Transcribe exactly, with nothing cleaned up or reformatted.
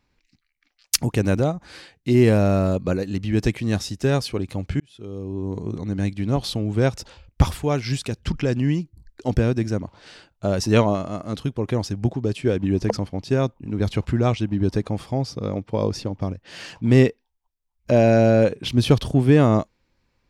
au Canada, et euh, bah, les bibliothèques universitaires sur les campus euh, en Amérique du Nord sont ouvertes parfois jusqu'à toute la nuit en période d'examen. Euh, c'est d'ailleurs un, un truc pour lequel on s'est beaucoup battu à la Bibliothèque Sans Frontières, une ouverture plus large des bibliothèques en France, euh, on pourra aussi en parler. Mais euh, je me suis retrouvé un,